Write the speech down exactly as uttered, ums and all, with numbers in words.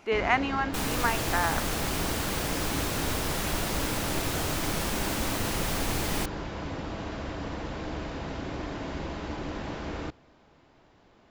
Did anyone see my cat?